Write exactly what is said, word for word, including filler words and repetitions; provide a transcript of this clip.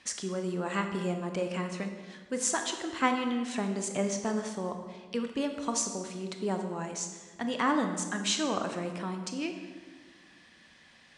Ask you whether you are happy here, my dear Catherine. With such a companion and friend as Isabella thought, it would be impossible for you to be otherwise, and the Allens, I'm sure, are very kind to you.